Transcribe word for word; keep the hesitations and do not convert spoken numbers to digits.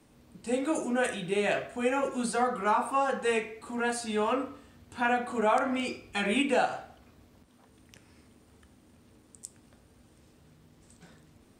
Tengo una idea. Puedo usar grasa de curación para curar mi herida.